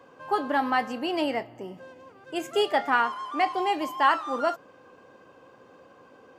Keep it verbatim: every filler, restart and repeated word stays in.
खुद ब्रह्मा जी भी नहीं रखते। इसकी कथा मैं तुम्हें विस्तार पूर्वक